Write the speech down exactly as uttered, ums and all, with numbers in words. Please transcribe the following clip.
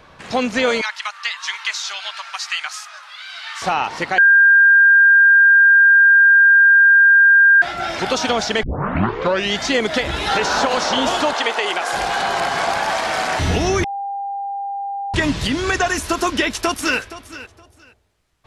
本強いが決まって準決勝も突破しています。さあ世界今年の締めくくりいちへ向け決勝進出を決めています。大井県金メダリストと激突。